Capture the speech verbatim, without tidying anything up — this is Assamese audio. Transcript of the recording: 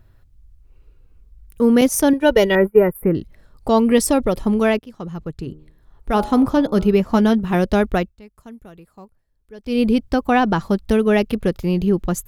উমেশ চন্দ্ৰ বেনাৰ্জী আছিল কংগ্ৰেছৰ প্ৰথমগৰাকী সভাপতি, প্ৰথমখন অধিৱেশনত ভাৰতৰ প্ৰত্যেকখন প্ৰদেশক প্ৰতিনিধিত্ব কৰা বাসত্তৰ গৰাকী প্ৰতিনিধি উপস্থিত